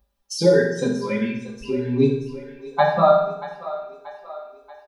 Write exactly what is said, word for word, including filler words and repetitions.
Sir, said the lady, leadingly, I thought, I thought, I thought, I thought.